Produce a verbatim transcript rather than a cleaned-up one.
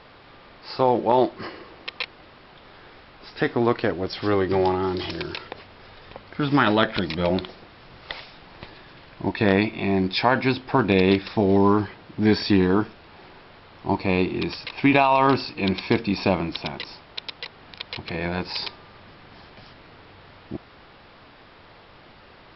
So, well, let's take a look at what's really going on here. Here's my electric bill. Okay, and charges per day for this year, okay, is three dollars and fifty-seven cents. Okay, that's